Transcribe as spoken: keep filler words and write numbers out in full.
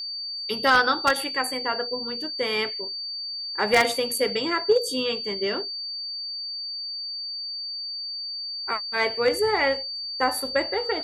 Então ela não pode ficar sentada por muito tempo. A viagem tem que ser bem rapidinha, entendeu? Aí, pois é, tá super perfeito.